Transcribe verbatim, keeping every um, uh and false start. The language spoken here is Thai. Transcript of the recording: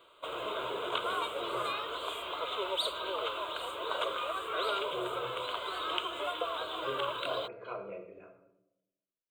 เป็นข่าวใหญ่ไปแล้ว